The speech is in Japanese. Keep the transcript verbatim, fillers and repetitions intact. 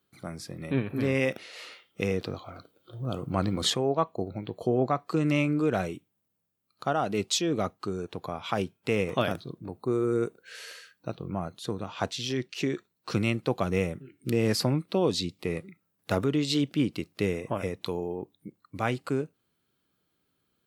なんですよね。うんうん、で、えっと、だから、どうだろう。まあでも小学校、ほんと高学年ぐらいからで、中学とか入って、はい、僕、だとまあ、ちょうどはちじゅうきゅう、きゅうねんとかで、で、その当時って、ダブリュージーピー って言って、はい、えっと、バイク